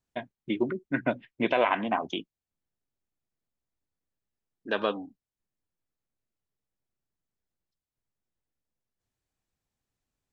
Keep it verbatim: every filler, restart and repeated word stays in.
À, thì không biết người ta làm như nào chị? Dạ vâng.